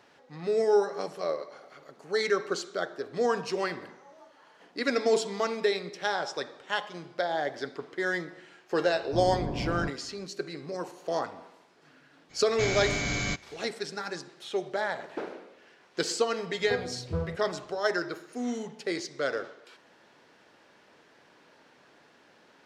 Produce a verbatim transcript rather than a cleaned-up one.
more of a, a greater perspective, more enjoyment. Even the most mundane tasks like packing bags and preparing for that long journey seems to be more fun. Suddenly life, life is not as so bad. The sun begins, becomes brighter, the food tastes better.